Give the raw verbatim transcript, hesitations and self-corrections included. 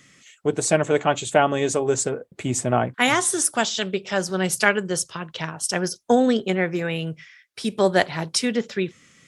with the Center for the Conscious Family is Alyssa Peace and I. I asked this question because when I started this podcast, I was only interviewing people that had two to three